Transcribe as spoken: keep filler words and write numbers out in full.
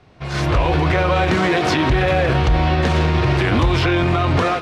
Снова говорю я тебе, ты нужен нам, брат.